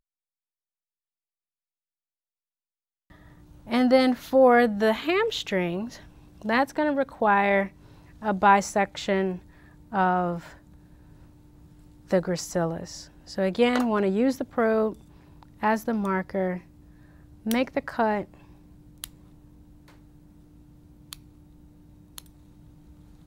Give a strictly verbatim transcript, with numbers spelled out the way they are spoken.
And then for the hamstrings, that's going to require a bisection of the gracilis. So again, want to use the probe as the marker, make the cut,